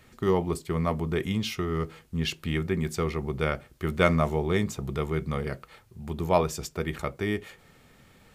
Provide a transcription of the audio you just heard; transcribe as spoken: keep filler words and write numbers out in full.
області вона буде іншою, ніж південь, і це вже буде Південна Волинь, це буде видно, як будувалися старі хати.